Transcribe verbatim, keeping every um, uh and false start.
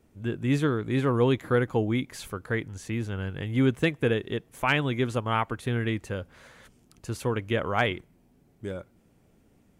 th these are these are really critical weeks for Creighton's season, and, and you would think that it, it finally gives them an opportunity to to sort of get right. Yeah.